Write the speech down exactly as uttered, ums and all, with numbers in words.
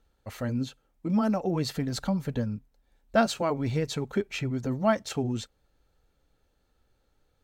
Our friends, we might not always feel as confident. That's why we're here to equip you with the right tools